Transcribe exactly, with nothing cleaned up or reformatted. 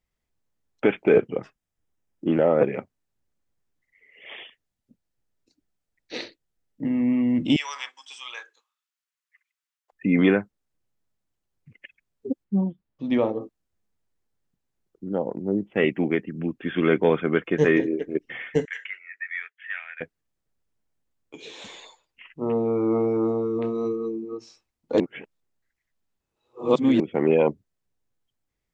Per terra, in aria. Mm, Io mi butto sul letto. simile. Mm. Sul divano. No, non sei tu che ti butti sulle cose perché sei... perché devi oziare. Eh, eh, Scusami, eh.